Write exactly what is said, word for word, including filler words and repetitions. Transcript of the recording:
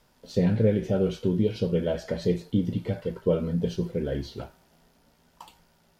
Se han realizado estudios sobre la escasez hídrica que actualmente sufre la isla.